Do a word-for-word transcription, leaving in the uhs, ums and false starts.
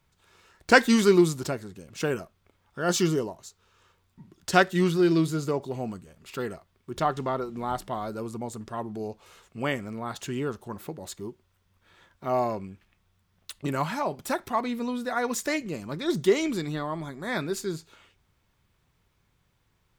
Tech usually loses the Texas game, straight up. Like, that's usually a loss. Tech usually loses the Oklahoma game, straight up. We talked about it in the last pod. That was the most improbable win in the last two years, according to Football Scoop. Um, you know, hell, Tech probably even loses the Iowa State game. Like, there's games in here where I'm like, man, this is